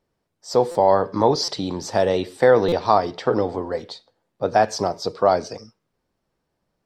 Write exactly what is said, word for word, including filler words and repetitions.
So far, most teams had a fairly high turnover rate, but that's not surprising.